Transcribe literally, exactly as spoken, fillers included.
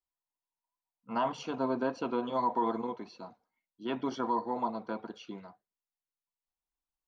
Нам ще доведеться до нього повернутися. Є дуже вагома на те причина.